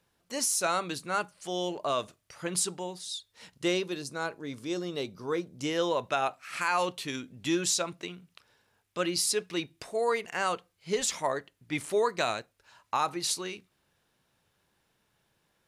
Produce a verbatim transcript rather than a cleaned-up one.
This psalm is not full of principles. David is not revealing a great deal about how to do something, but he's simply pouring out his heart before God. Obviously,